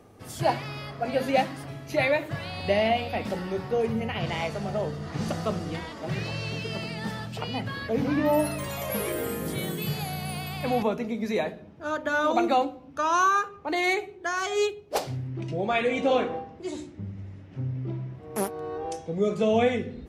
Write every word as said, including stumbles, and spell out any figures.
Còn kiểu gì ấy? Chị em ấy. Đây phải cầm ngược cơ như thế này này, xong rồi chắc cầm gì ấy. Đó, bắn này. Đấy đi vô. Em overthinking cái gì ấy? Ờ đâu? Có bắn không? Có. Bắn đi. Đây. Bố mày nó đi thôi. Cầm ngược rồi.